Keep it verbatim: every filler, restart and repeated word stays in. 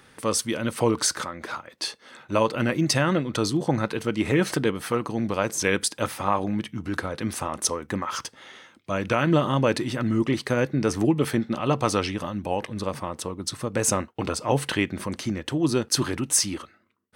etwas wie eine Volkskrankheit. Laut einer internen Untersuchung hat etwa die Hälfte der Bevölkerung bereits selbst Erfahrung mit Übelkeit im Fahrzeug gemacht. Bei Daimler arbeite ich an Möglichkeiten, das Wohlbefinden aller Passagiere an Bord unserer Fahrzeuge zu verbessern und das Auftreten von Kinetose zu reduzieren.